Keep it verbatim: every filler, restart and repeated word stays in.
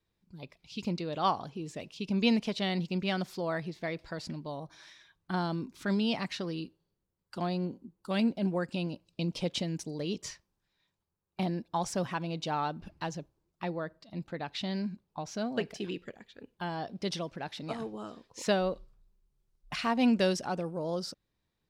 like he can do it all. He's like, he can be in the kitchen, he can be on the floor. He's very personable. Um, for me, actually going, going and working in kitchens late and also having a job as a, I worked in production also. Like, like T V production? Uh, digital production, yeah. Oh, whoa. Cool. So having those other roles